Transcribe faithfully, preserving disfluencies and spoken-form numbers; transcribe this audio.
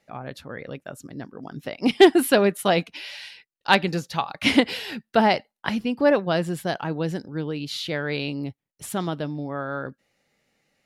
auditory. Like that's my number one thing. So it's like, I can just talk. But I think what it was is that I wasn't really sharing some of the more